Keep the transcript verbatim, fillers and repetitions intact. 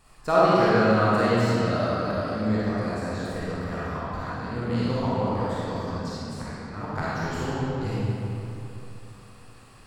招弟觉得呢，这一集的音乐调整真是非常非常好看的，因为每一个网络表情都很精彩，然后感觉说，哎，